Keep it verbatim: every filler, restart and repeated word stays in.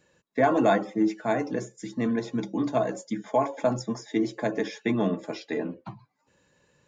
Wärmeleitfähigkeit lässt sich nämlich mitunter als die Fortpflanzungsfähigkeit der Schwingungen verstehen.